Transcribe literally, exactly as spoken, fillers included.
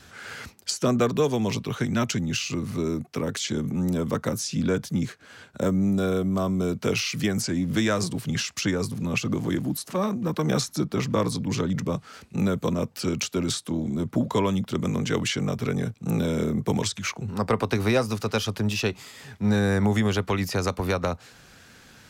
Standardowo, może trochę inaczej niż w trakcie wakacji letnich, mamy też więcej wyjazdów niż przyjazdów do naszego województwa, natomiast też bardzo duża liczba, ponad czterysta półkolonii, które będą działy się na terenie pomorskich szkół. A propos tych wyjazdów, to też o tym dzisiaj mówimy, że policja zapowiada